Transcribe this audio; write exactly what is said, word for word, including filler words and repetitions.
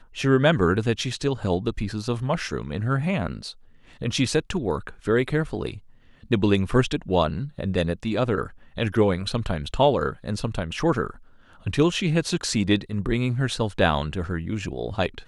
She remembered that she still held the pieces of mushroom in her hands, and she set to work very carefully, nibbling first at one and then at the other, and growing sometimes taller and sometimes shorter, until she had succeeded in bringing herself down to her usual height.